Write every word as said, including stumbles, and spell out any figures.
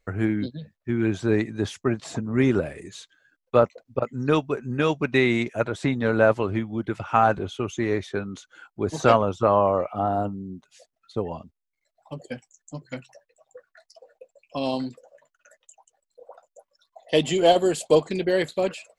who mm-hmm. who is the the sprints and relays, but but nobody nobody at a senior level who would have had associations with okay. Salazar and so on. Okay. Okay. Um, had you ever spoken to Barry Fudge?